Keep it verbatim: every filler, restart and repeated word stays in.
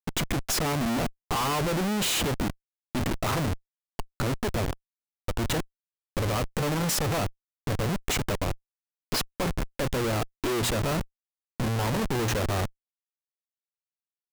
चिकित्सां न आवरिष्यति इति अहं कल्पितवान्। अपि च प्रदात्रणा सह तदनुक्षितवान्। स्पष्टतया एषः मम दोषः।